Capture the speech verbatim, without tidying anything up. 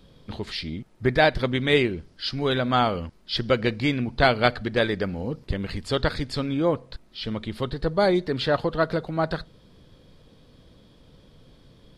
חופשי. בדעת רבי מאיר, שמואל אמר שבגגין מותר רק בדלת אמות, כי המחיצות החיצוניות שמקיפות את הבית הן שייכות רק לקומה התחתונה.